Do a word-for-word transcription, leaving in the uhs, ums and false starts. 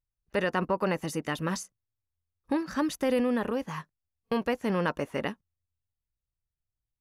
Pero tampoco necesitas más. Un hámster en una rueda, un pez en una pecera.